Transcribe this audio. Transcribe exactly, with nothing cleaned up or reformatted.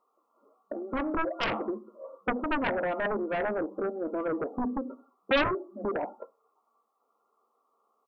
Andrew Aldrich es un anagrama derivado del Premio Nobel de Física Paul Dirac.